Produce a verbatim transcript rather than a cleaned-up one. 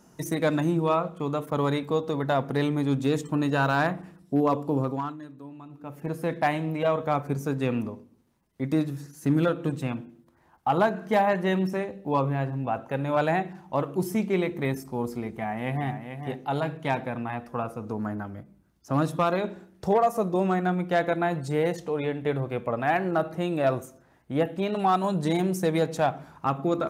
किसी का नहीं हुआ चौदह फरवरी को, तो बेटा अप्रैल में जो ज्येष्ठ होने जा रहा है वो आपको भगवान ने दो मंथ का फिर से टाइम दिया और कहा फिर से जेम दो। It is similar to GeM. अलग क्या है जेम से वो अभी आज हम बात करने वाले हैं, और उसी के लिए क्रैश कोर्स लेके आए हैं कि अलग क्या करना है थोड़ा सा दो महीना में। समझ पा रहे हो? थोड़ा सा दो महीना में क्या करना है, जेस्ट ओरिएंटेड होके पढ़ना है एंड नथिंग एल्स। यकीन मानो जेम से भी अच्छा आपको बता